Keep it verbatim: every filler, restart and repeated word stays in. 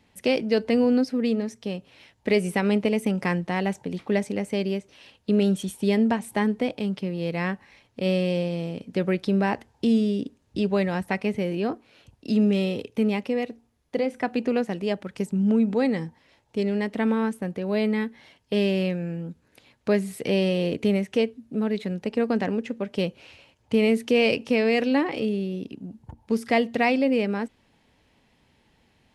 Es que yo tengo unos sobrinos que precisamente les encanta las películas y las series y me insistían bastante en que viera eh, The Breaking Bad y, y bueno, hasta que se dio y me tenía que ver tres capítulos al día porque es muy buena, tiene una trama bastante buena. em, pues eh, tienes que, mejor dicho, no te quiero contar mucho porque tienes que, que verla y busca el tráiler y demás.